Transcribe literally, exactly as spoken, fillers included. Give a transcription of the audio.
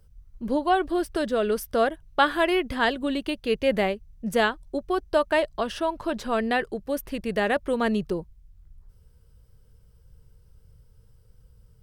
ভূগর্ভস্থ জলস্তর পাহাড়ের ঢালগুলিকে কেটে দেয়, যা উপত্যকায় অসংখ্য ঝর্ণার উপস্থিতি দ্বারা প্রমাণিত।